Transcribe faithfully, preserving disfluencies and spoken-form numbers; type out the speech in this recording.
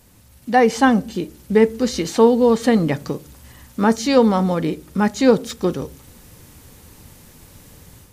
だいさんき別府市総合戦略、町を守り町をつくる。